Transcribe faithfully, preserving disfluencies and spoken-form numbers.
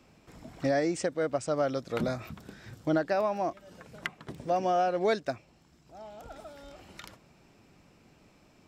Y ahí se puede pasar para el otro lado. Bueno, acá vamos, vamos a dar vuelta.